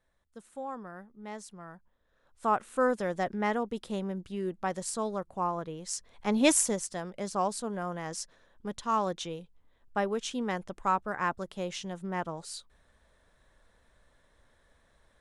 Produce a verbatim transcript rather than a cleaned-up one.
The former, Mesmer, thought further that metal became imbued by the solar qualities, and his system is also known as metallurgy, by which he meant the proper application of metals.